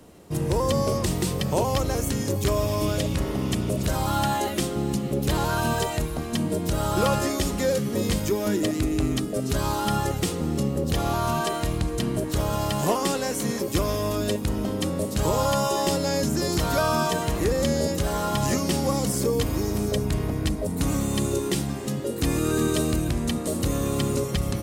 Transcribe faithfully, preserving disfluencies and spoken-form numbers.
Oh, all I see is joy. Joy, joy, joy. Lord, you gave me joy. Joy, joy, joy. All I see is joy. All I see is joy. Yeah, you are so good.